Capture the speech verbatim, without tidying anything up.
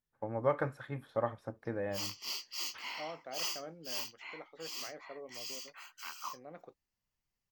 هو الموضوع كان سخيف بصراحة بسبب كده يعني. اه انت عارف كمان مشكله حصلت معايا بسبب الموضوع ده، ان انا كنت